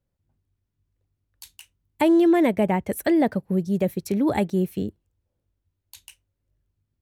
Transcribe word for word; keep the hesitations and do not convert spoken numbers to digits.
An yi mana gada ta tsallaka kogi da fitilu a gefe.